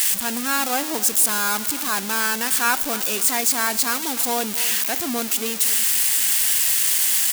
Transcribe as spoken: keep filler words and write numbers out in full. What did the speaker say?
สองพันห้าร้อยหกสิบสามที่ผ่านมานะคะพลเอกชัยชาญช้างมงคลรัฐมนตรี